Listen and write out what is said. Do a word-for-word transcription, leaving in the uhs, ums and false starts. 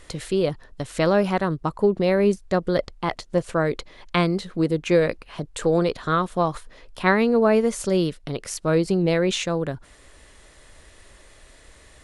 to fear. The fellow had unbuckled Mary's doublet at the throat, and, with a jerk, had torn it half off, carrying away the sleeve and exposing Mary's shoulder.